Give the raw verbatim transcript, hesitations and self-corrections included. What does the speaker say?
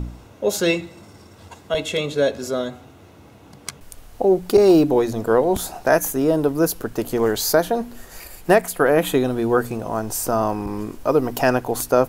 We'll see. I change that design. Okay, boys and girls, that's the end of this particular session. Next, we're actually going to be working on some other mechanical stuff,